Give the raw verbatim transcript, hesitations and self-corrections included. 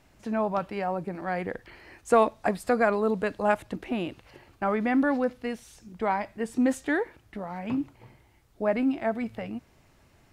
to know about the Elegant Rider. So I've still got a little bit left to paint. Now remember, with this dry, this mister drying, wetting everything,